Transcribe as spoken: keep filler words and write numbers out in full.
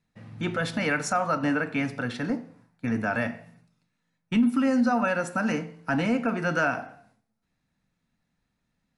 ಈ ಪ್ರಶ್ನೆ ಎರಡು ಸಾವಿರದ ಹದಿನೈದರ ಕೆ ಎಸ್ ಪರೀಕ್ಷೆಯಲ್ಲಿ ಕೇಳಿದ್ದಾರೆ. ಇನ್ಫ್ಲೂಯೆನ್ಸಾ ವೈರಸ್ನಲ್ಲಿ ಅನೇಕ ವಿಧದ